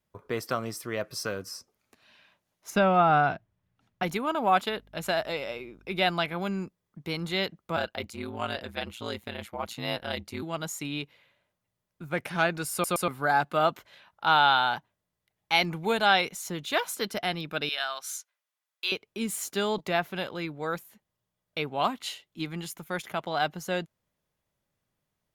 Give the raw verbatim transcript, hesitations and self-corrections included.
based on these three episodes. So uh, I do want to watch it. I said I, I, again, like I wouldn't binge it, but I do want to eventually finish watching it, and I do want to see the kind of sort of wrap up. Uh, and would I suggest it to anybody else? It is still definitely worth a watch, even just the first couple of episodes.